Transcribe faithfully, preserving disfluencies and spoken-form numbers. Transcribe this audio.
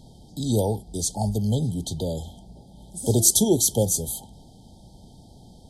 E O is on the menu today, but it's too expensive.